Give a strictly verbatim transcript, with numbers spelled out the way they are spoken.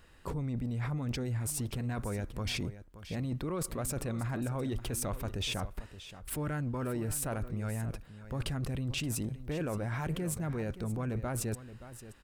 کو میبینی همان جایی هستی که نباید باشی، یعنی درست وسط محله های کثافت شب. فوراً بالای سرت میآیند با کمترین چیزی. به علاوه هرگز نباید دنبال بعضی از